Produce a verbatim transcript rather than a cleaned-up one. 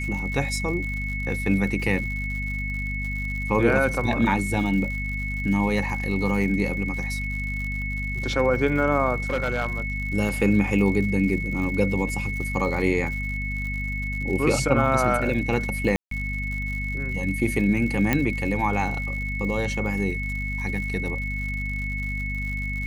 اللي هتحصل في الفاتيكان، فهو بيبقى يا في سباق مع طب الزمن بقى ان هو يلحق الجرايم دي قبل ما تحصل. انت شوقتني ان انا اتفرج عليه عامة. لا فيلم حلو جدا جدا، انا بجد بنصحك تتفرج عليه يعني. وفي بص اصلا هو سلسلة انا من ثلاث افلام، مم. يعني في فيلمين كمان بيتكلموا على قضايا شبه ديت، حاجات كده بقى.